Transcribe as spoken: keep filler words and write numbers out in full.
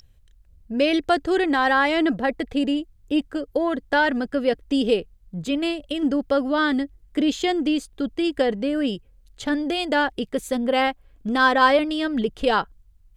मेलपथुर नारायण भट्टथिरी इक होर धार्मक व्यक्ति हे जि'नें हिंदू भगवान कृश्ण दी स्तुति करदे होई छंदें दा इक संग्रैह् नारायणियम लिखेआ।